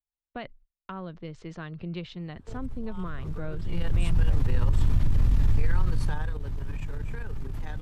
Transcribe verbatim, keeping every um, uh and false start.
But all of this is on condition that something of mine grows in the man. Spoonbills here on the side of Laguna Shores Road. We've had